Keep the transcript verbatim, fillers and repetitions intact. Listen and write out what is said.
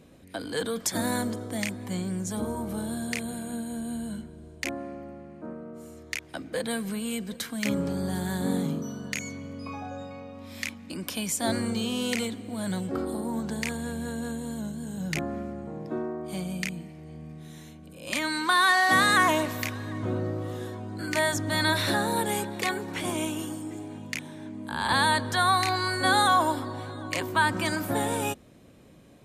A little time to think things over. I better read between the lines, in case I need it when I'm colder. Hey, in my life, there's been a heartache and pain. I don't know if I can face